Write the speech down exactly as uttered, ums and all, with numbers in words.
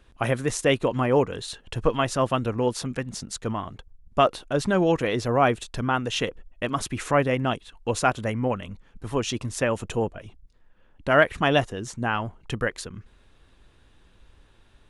I have this day got my orders to put myself under Lord Saint Vincent's command. But as no order is arrived to man the ship, it must be Friday night or Saturday morning before she can sail for Torbay. Direct my letters now to Brixham.